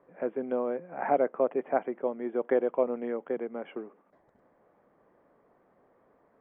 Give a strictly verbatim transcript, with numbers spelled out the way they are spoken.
از این نوع حرکات تحریک آمیز و غیر قانونی و غیر مشروع.